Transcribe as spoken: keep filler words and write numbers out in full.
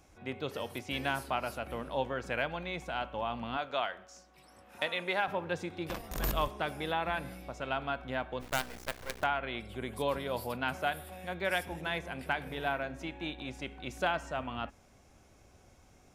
dito sa opisina para sa turnover ceremony sa ato ang mga guards. And in behalf of the City Government of Tagbilaran, pasalamat gihapon ta ni Secretary Gregorio Honasan nga gi-recognize ang Tagbilaran City isip isa sa mga